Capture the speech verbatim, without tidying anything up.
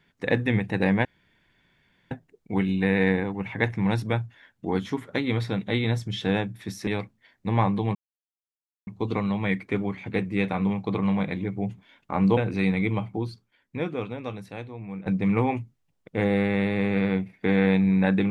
تقدم التدعيمات وال... والحاجات المناسبة، وتشوف أي مثلا أي ناس من الشباب في السير إن هم عندهم القدرة إن هم يكتبوا الحاجات ديت، عندهم القدرة إن هم يألفوا، عندهم زي نجيب محفوظ. نقدر نقدر نساعدهم ونقدم لهم، آه، في نقدم